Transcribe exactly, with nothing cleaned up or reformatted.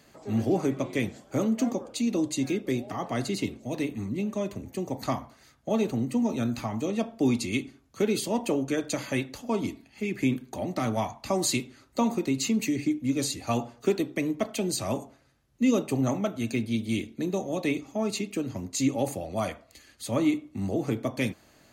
唔好去北京。響中國知道自己被打敗之前，我哋唔應該同中國談。我哋同中國人談咗一輩子，佢哋所做嘅就係拖延、欺騙、講大話、偷竊。當佢哋簽署協議嘅時候，佢哋並不遵守。呢個仲有乜嘢嘅意義？令到我哋開始進行自我防衛。所以唔好去北京。